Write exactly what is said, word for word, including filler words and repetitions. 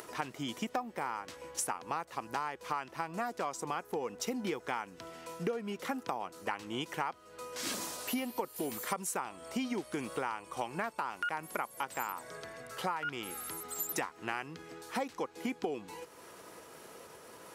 ทันทีที่ต้องการสามารถทำได้ผ่านทางหน้าจอสมาร์ทโฟนเช่นเดียวกันโดยมีขั้นตอนดังนี้ครับเพียงกดปุ่มคำสั่งที่อยู่กึ่งกลางของหน้าต่างการปรับอากาศ Climate จากนั้นให้กดที่ปุ่ม